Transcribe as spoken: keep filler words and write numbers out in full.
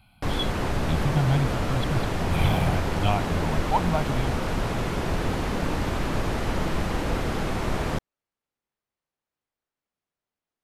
You think I'm ready for Christmas? Yeah, not really. Welcome back to the